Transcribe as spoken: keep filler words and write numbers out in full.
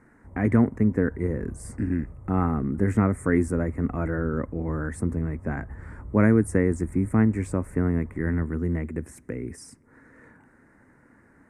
I don't think there is. Mm-hmm. Um, there's not a phrase that I can utter or something like that. What I would say is if you find yourself feeling like you're in a really negative space,